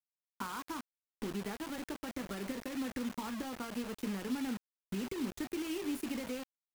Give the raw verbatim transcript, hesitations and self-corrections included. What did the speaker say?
ஆஹா, புதிதாக வறுக்கப்பட்ட பர்கர்கள் மற்றும் hot dog ஆகியவற்றின் நறுமணம் வீட்டு முற்றத்திலேயே வீசுகிறதே.